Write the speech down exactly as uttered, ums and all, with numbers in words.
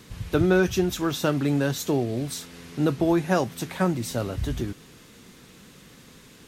The merchants were assembling their stalls, and the boy helped a candy seller to do.